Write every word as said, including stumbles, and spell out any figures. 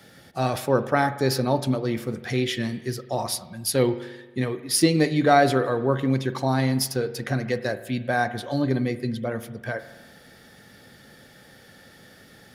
uh, for a practice and ultimately for the patient is awesome. And so, you know, seeing that you guys are, are working with your clients to, to kind of get that feedback is only going to make things better for the pet